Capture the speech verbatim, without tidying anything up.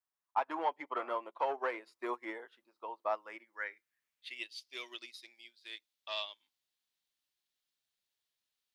I do want people to know Nicole Ray is still here. She just goes by Lady Ray. She is still releasing music. Um,